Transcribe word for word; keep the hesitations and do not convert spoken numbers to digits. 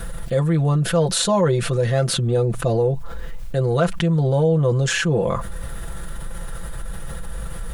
Everyone felt sorry for the handsome young fellow and left him alone on the shore.